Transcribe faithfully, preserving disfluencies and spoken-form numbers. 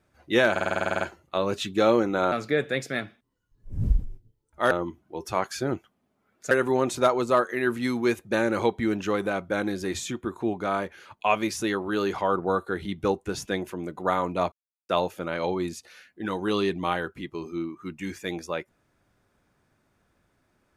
yeah, I'll let you go. And uh, sounds good. Thanks, man. All right, um, we'll talk soon. All right, everyone. So that was our interview with Ben. I hope you enjoyed that. Ben is a super cool guy. Obviously, a really hard worker. He built this thing from the ground up himself, and I always, you know, really admire people who who do things like